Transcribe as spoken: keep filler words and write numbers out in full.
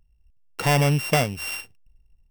common sense